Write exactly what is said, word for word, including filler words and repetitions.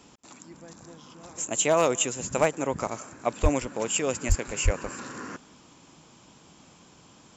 Сначала я учился вставать на руках, а потом уже получилось несколько счетов.